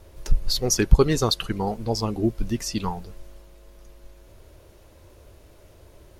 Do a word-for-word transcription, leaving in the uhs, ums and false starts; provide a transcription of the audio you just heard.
sont ses premiers instruments dans un groupe Dixieland.